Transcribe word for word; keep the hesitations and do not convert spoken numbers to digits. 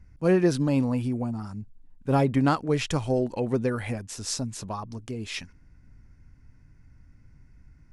But it is mainly, he went on, that I do not wish to hold over their heads a sense of obligation.